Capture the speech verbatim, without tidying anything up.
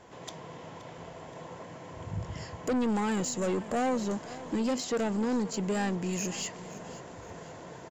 Понимаю свою паузу, но я все равно на тебя обижусь.